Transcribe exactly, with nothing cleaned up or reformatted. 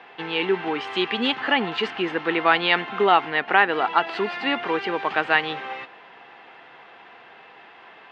любой степени хронические заболевания. Главное правило – отсутствие противопоказаний.